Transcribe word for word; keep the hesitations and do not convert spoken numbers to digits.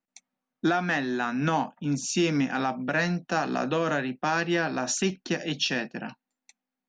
La mella no insieme alla brenta, la dora riparia, la secchia, eccetera.